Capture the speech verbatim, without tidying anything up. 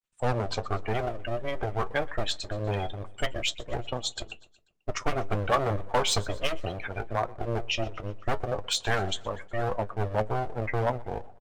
Formats of her daily duty, there were entries to be made and figures to be adjusted, which would have been done in the course of the evening had it not been that she had been driven upstairs by fear of her mother and her uncle.